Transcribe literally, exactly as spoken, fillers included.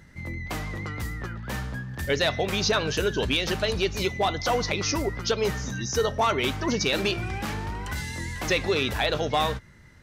而在红皮象神的左边是班杰自己画的招财树，上面紫色的花蕊都是钱币。在柜台的后方，